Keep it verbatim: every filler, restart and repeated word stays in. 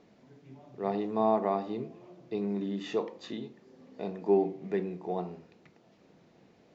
Rahimah Rahim Eng Lee Seok Chee and Goh Beng Kwan